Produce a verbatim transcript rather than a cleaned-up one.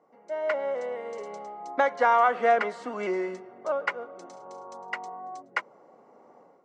Make Jawa hear me sweet.